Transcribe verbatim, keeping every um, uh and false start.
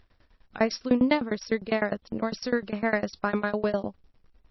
I slew never Sir Gareth nor Sir Gaheris by my will.